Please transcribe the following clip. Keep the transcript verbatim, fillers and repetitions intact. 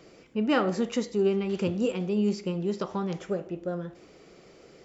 maybe I will also choose durian leh you can eat and then you can use the horn and throw at people mah